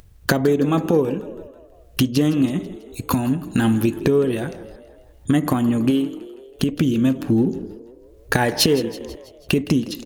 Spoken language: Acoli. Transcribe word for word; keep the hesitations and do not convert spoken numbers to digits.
Kabedo mapol kijenge i kom nam Victoria me konyogi ki pii me pur kacel ki tic